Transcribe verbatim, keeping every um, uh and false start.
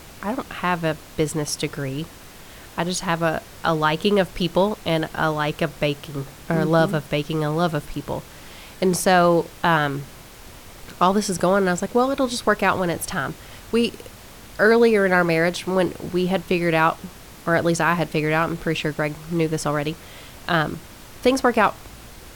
I don't have a business degree. I just have a, a liking of people and a like of baking, or mm-hmm. a love of baking, a love of people. And so um, all this is going, and I was like, well, it'll just work out when it's time. We, earlier in our marriage, when we had figured out, or at least I had figured out, I'm pretty sure Greg knew this already, um, things work out